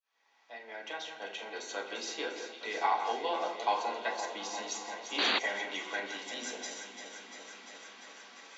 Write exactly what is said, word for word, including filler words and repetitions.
And we are just scratching the surface here. There are over a thousand bat species, each carrying different diseases.